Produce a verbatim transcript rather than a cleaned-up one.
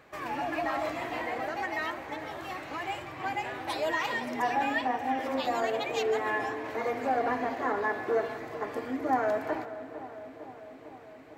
Đã đến giờ ban giám khảo làm việc và kính chờ tất